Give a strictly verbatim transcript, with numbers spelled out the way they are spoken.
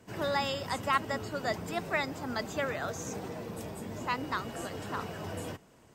Clay adapted to the different materials. 三档可跳。